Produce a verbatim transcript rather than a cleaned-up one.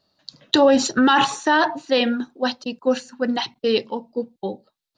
Doedd Martha ddim wedi gwrthwynebu o gwbl.